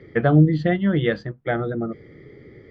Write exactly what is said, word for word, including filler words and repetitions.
completan un diseño y hacen planos de manufactura.